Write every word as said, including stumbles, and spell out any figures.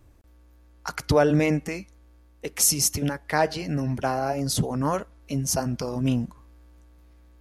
Actualmente existe una calle nombrada en su honor en Santo Domingo.